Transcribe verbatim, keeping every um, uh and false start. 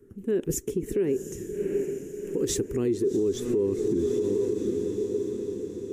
That was Keith Wright. What a surprise it was for